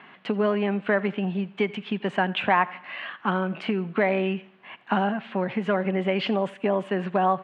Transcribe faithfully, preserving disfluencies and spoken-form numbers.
to William for everything he did to keep us on track, um, to Gray uh, for his organizational skills as well.